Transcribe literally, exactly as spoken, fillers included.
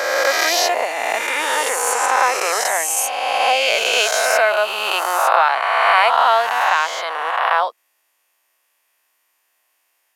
Serve a meeting spot. Quality fashion without